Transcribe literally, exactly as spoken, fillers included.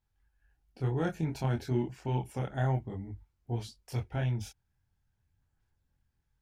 The working title for the album was "The Pains".